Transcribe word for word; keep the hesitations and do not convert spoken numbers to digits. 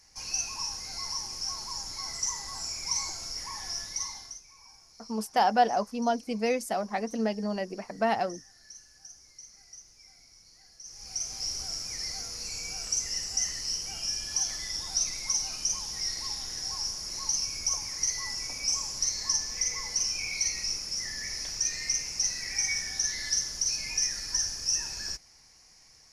في مستقبل او في مالتي فيرس او الحاجات المجنونة دي بحبها قوي.